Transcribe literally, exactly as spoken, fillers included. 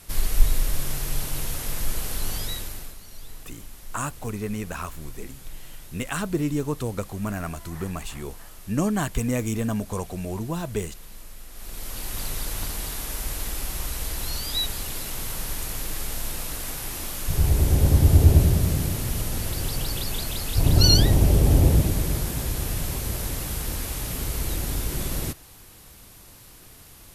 Akorire ni thahabu theri ni ambiririe gutonga kumana na matumbe macio no nake ni agiire na mukoroko moru wa mbeca.